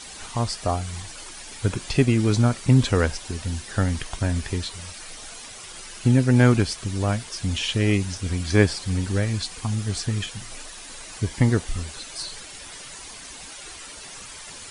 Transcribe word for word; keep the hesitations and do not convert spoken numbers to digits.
hostile, or that Tibby was not interested in current plantations. He never noticed the lights and shades that exist in the greyest conversation, the finger posts,